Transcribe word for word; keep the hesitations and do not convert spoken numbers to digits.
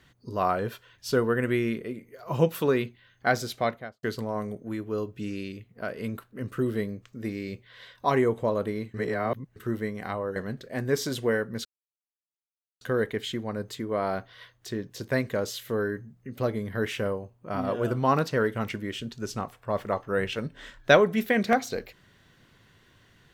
live. So we're going to be, hopefully, as this podcast goes along, we will be uh, in- improving the audio quality, yeah, improving our environment. And this is where Miz Couric, if she wanted to uh, to to thank us for plugging her show uh, yeah. with a monetary contribution to this not-for-profit operation, that would be fantastic.